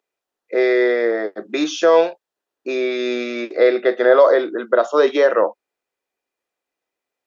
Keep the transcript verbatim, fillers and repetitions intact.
eh, Vision y el que tiene lo, el, el brazo de hierro.